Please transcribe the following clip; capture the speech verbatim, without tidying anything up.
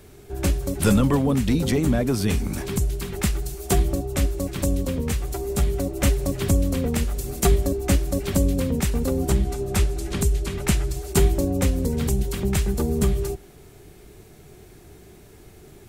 The number one D J magazine.